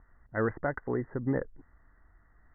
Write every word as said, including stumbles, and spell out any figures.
I respectfully submit.